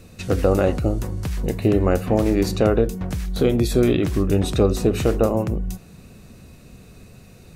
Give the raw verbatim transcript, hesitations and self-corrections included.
shutdown icon. Okay, my phone is started. So in this way you could install Safe Shutdown